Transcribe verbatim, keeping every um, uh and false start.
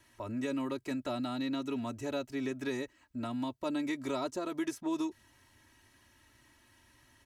ಪಂದ್ಯ ನೋಡಕ್ಕೇಂತ ನಾನೇನಾದ್ರೂ ಮಧ್ಯರಾತ್ರಿಲ್ ಎದ್ರೆ ನಮ್ಮಪ್ಪ ನಂಗೆ ಗ್ರಾಚಾರ ಬಿಡಿಸ್ಬೋದು.